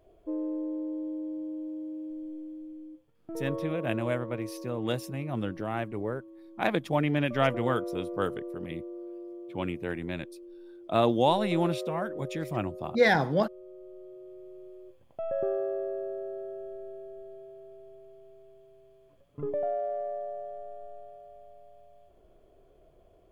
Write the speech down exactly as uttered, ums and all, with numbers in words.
Into it. I know everybody's still listening on their drive to work. I have a twenty minute drive to work, so it's perfect for me. twenty, thirty minutes. Uh, Wally, you want to start? What's your final thought? Yeah. One.